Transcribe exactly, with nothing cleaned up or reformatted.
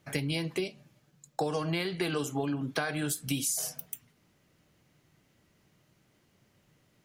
teniente coronel de los voluntarios D I S.